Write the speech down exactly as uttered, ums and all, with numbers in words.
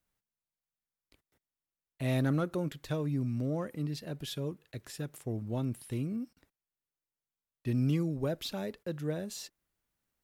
And I'm not going to tell you more in this episode except for one thing. The new website address